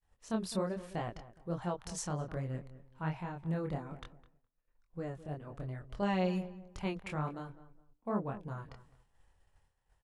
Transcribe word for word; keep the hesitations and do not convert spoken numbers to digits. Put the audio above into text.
Some sort of fete will help to celebrate it, I have no doubt, with an open-air play, tank drama, or whatnot.